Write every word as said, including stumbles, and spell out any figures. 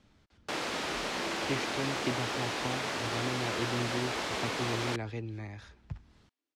Crichton, qui est donc l'enfant, le ramène à Édimbourg afin qu'il rejoigne la Reine-Mère.